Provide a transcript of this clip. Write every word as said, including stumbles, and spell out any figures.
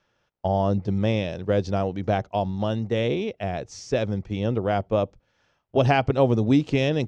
on demand. Reg and I will be back on Monday at seven p.m. to wrap up what happened over the weekend,